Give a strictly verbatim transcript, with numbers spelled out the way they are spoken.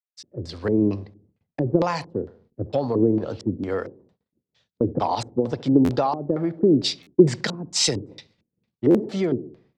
as rain, as the latter, the former rain unto the earth. The gospel of the kingdom of God that we preach is God-sent. If you're